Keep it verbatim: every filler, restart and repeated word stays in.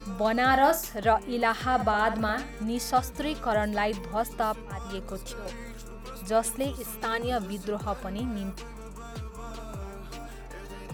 बनारस र इलाहाबादमा निशस्त्रीकरणलाई ध्वस्त पारिएको थियो, जसले स्थानीय विद्रोह पनि निम्त्यायो।